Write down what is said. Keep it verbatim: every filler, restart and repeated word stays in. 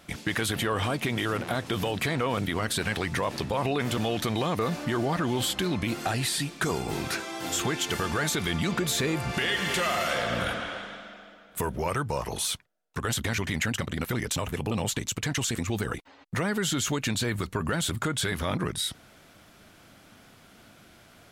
Because if you're hiking near an active volcano and you accidentally drop the bottle into molten lava, your water will still be icy cold. Switch to Progressive and you could save big time. For water bottles. Progressive Casualty Insurance Company and affiliates, not available in all states. Potential savings will vary. Drivers who switch and save with Progressive could save hundreds.